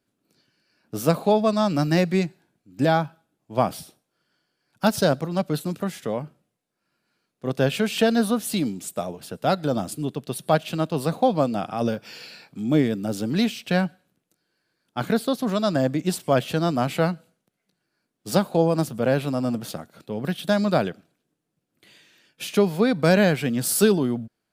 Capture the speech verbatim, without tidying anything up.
захована на небі для вас. А це написано про що? Про те, що ще не зовсім сталося, так, для нас. Ну, тобто спадщина то захована, але ми на землі ще. А Христос уже на небі, і спадщина наша захована, збережена на небесах. Добре, читаємо далі. Що ви бережені силою